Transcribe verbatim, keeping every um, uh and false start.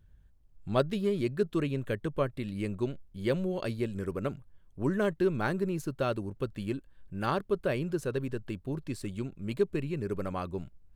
மத்திய எஃகுத் துறையின் கட்டுப்பாட்டில் இயங்கும் எம்ஓஐஎல் நிறுவனம், உள்நாட்டு மாங்கனீசு தாது உற்பத்தியில் நாற்பத்து ஐந்து சதவீதத்தை பூர்த்தி செய்யும் மிகப்பெரிய நிறுவனமாகும்.